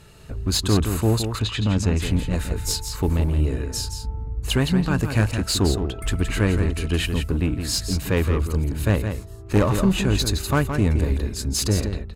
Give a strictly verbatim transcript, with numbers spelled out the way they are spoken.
withstood forced Christianization efforts for many years. Threatened by the Catholic sword to betray their traditional beliefs in favor of the new faith, they often chose to fight the invaders instead.